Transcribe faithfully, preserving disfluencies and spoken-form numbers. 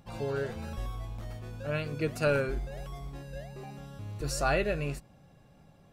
court. I didn't get to decide anything.